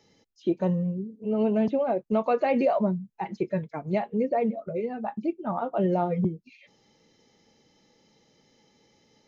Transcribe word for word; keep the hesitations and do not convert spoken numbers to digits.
Chỉ cần nói, nói chung là nó có giai điệu mà, bạn chỉ cần cảm nhận cái giai điệu đấy là bạn thích nó, còn lời thì